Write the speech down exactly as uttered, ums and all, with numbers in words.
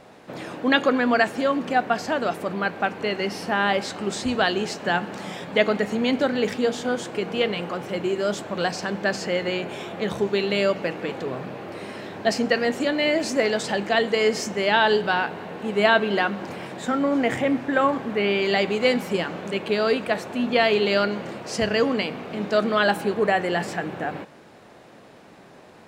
Una conmemoración que ha pasado a formar parte de esa exclusiva lista de acontecimientos religiosos que tienen concedidos por la Santa Sede el Jubileo Perpetuo. Las intervenciones de los alcaldes de Alba y de Ávila son un ejemplo de la evidencia de que hoy Castilla y León se reúne en torno a la figura de la Santa.